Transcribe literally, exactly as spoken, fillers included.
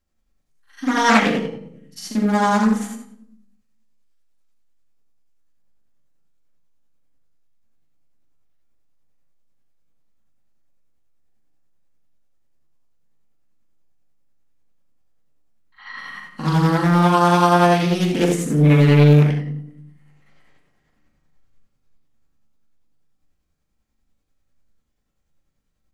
はい、します。ああ、いいですね。